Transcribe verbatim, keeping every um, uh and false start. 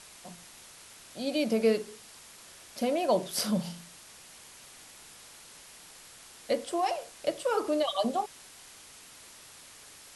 일이 되게 재미가 없어. 애초에? 애초에 그냥 안정,